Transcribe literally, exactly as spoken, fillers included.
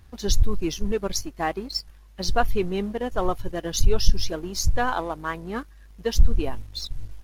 Durant els estudis universitaris es va fer membre de la Federació Socialista Alemanya d'Estudiants.